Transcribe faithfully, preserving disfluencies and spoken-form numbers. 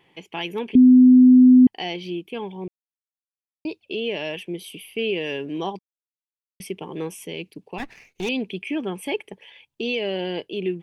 Par exemple, heu, j'ai été en randonnée et heu, je me suis fait, heu, mordre, je sais par un insecte ou quoi. J'ai eu une piqûre d'insecte et heu et le